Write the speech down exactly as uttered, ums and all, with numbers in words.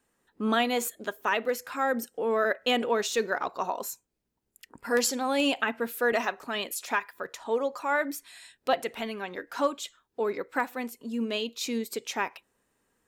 minus the fibrous carbs or and or sugar alcohols. Personally, I prefer to have clients track for total carbs, but depending on your coach or your preference, you may choose to track